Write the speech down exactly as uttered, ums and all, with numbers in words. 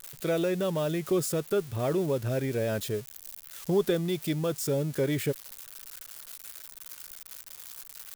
છાત્રાલયના માલિકો સતત ભાડું વધારી રહ્યા છે. હું તેમની કિંમત સહન કરી શક